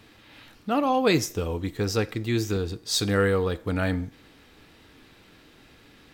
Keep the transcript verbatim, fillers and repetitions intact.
Not always, though, because I could use the scenario like when I'm